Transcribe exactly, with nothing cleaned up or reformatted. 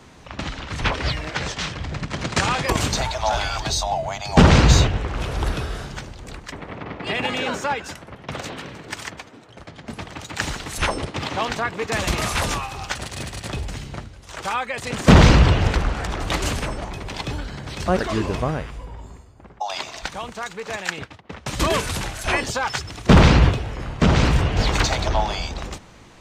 Taking the lead. Missile awaiting orders. Enemy in sight. Contact with enemy. Targets in sight. I like your divine. Contact with enemy. Move! Heads up! Taking the lead.